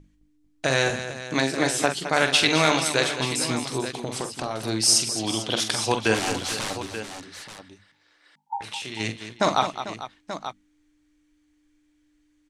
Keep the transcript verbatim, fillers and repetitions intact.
É, mas, mas sabe que Paraty não é uma cidade que eu me sinto confortável e seguro pra ficar rodando, sabe? Paraty- Não, a,